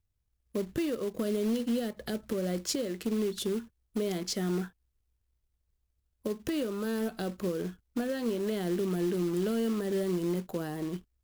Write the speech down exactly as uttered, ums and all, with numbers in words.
Opio okwanyo nyig yat apple acel ki nucu me acama. Opio maro apple ma rangine alum alum loyo ma rangine kwar-ni.